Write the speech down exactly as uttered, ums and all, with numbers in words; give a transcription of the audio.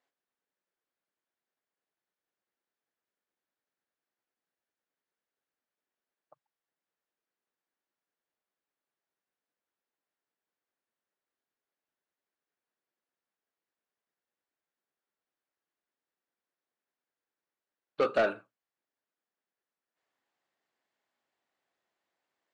Total.